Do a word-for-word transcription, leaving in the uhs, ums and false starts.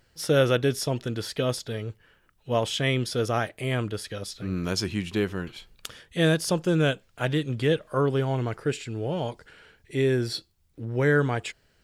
says I did something disgusting, while shame says I am disgusting. Mm, that's a huge difference. And that's something that I didn't get early on in my Christian walk, is where my